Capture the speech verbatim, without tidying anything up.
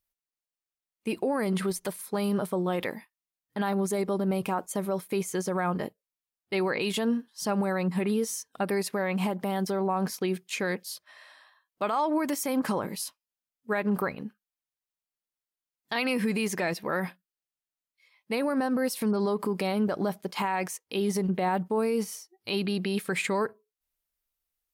The orange was the flame of a lighter, and I was able to make out several faces around it. They were Asian, some wearing hoodies, others wearing headbands or long-sleeved shirts, but all wore the same colors, red and green. I knew who these guys were. They were members from the local gang that left the tags Asian Bad Boys, A B B for short.